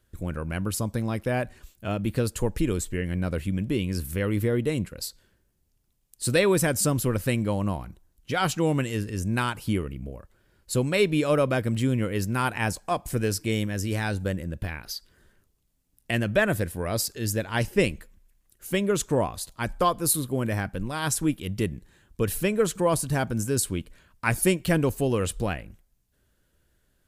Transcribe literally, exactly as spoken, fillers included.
point to remember something like that, uh, because torpedo spearing another human being is very, very dangerous. So they always had some sort of thing going on. Josh Norman is, is not here anymore. So maybe Odell Beckham Junior is not as up for this game as he has been in the past. And the benefit for us is that I think, fingers crossed, I thought this was going to happen last week. It didn't. But fingers crossed it happens this week. I think Kendall Fuller is playing.